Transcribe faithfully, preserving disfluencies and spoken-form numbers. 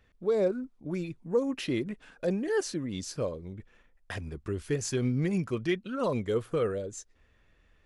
Well, we wrote it a nursery song, and the professor mingled it longer for us.